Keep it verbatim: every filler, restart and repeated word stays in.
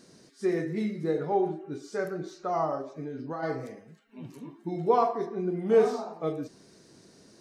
said he that holdeth the seven stars in his right hand, mm-hmm. who walketh in the midst of the